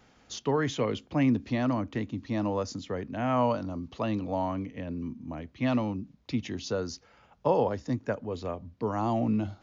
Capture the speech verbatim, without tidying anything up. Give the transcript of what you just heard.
story. So I was playing the piano. I'm taking piano lessons right now, and I'm playing along, and my piano teacher says, oh, I think that was a brown